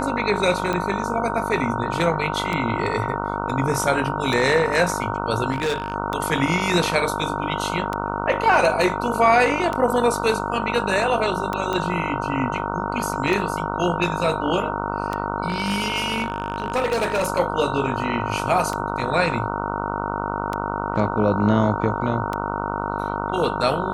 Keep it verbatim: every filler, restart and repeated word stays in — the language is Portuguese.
as amigas dela estiverem felizes, ela vai estar feliz, né? Geralmente, é, aniversário de mulher é assim, tipo, as amigas estão felizes, acharam as coisas bonitinhas. Aí, cara, aí tu vai aprovando as coisas com a amiga dela, vai usando ela de, de, de cúmplice mesmo, assim, co-organizadora. E tu tá ligado aquelas calculadoras de, de churrasco que tem online? Calculador, não, pior que não. Pô, dá um